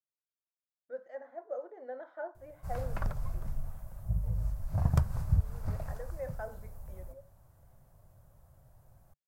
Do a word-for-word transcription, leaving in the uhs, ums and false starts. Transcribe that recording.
بس انا احب اقول ان انا حظي حلو في الشيء، يعني بيحالفني الحظ كتير يعني.